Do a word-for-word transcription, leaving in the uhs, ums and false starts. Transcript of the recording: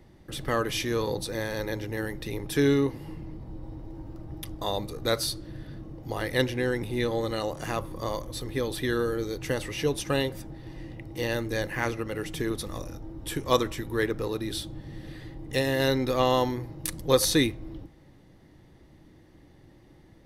Power to shields and engineering team two. Um, that's my engineering heal, and I'll have uh, some heals here that transfer shield strength, and then hazard emitters two. It's another two other two great abilities. And um, let's see.